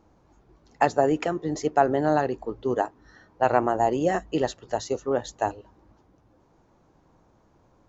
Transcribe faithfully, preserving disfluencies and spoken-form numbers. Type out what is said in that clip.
Es dediquen principalment a l'agricultura, la ramaderia i l'explotació forestal.